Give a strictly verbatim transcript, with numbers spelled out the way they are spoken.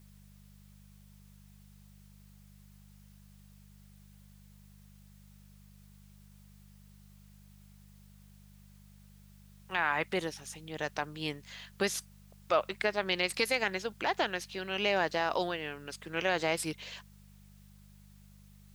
Ay, pero esa señora también, pues po- que también es que se gane su plata, no es que uno le vaya, o bueno, no es que uno le vaya a decir,